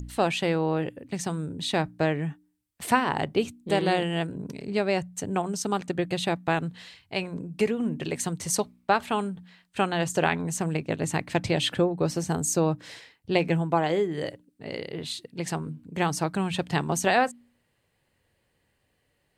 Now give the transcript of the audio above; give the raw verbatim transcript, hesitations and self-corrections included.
för sig och liksom köper färdigt mm. eller jag vet någon som alltid brukar köpa en, en grund liksom till soppa från, från en restaurang som ligger liksom här kvarterskrog och så sen så lägger hon bara i eh, liksom grönsaker hon köpt hem och sådär.